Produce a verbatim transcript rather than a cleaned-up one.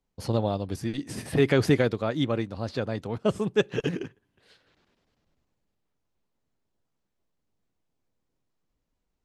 そんなもん、あの別に正解不正解とかいい悪いの話じゃないと思いますんで。